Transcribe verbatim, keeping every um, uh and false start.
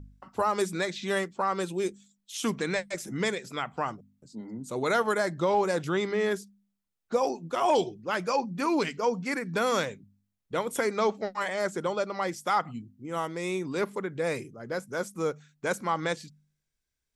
promised. Next year ain't promised. We shoot the next minute's not promised. Mm-hmm. So whatever that goal, that dream is, go, go. Like, go do it. Go get it done. Don't take no for an answer. Don't let nobody stop you. You know what I mean? Live for the day. Like that's that's the that's my message